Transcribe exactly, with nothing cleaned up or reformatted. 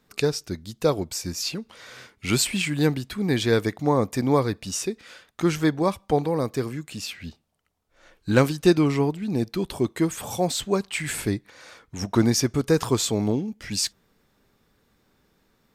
podcast Guitare Obsession. Je suis Julien Bitoun et j'ai avec moi un thé noir épicé que je vais boire pendant l'interview qui suit. L'invité d'aujourd'hui n'est autre que François Tuffet. Vous connaissez peut-être son nom puisque